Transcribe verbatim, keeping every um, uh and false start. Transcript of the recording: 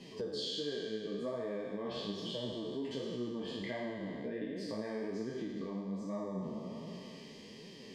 Te trzy rodzaje właśnie sprzętu wówczas były nośnikami tej wspaniałej rozrywki, którą nazwałem